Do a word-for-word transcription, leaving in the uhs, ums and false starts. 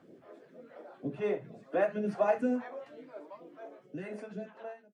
Okay, Batman ist weiter. Ladies and gentlemen.